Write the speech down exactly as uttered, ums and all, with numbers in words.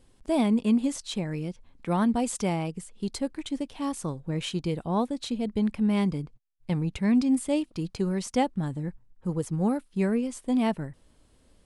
Then in his chariot, drawn by stags, he took her to the castle, where she did all that she had been commanded, and returned in safety to her stepmother, who was more furious than ever.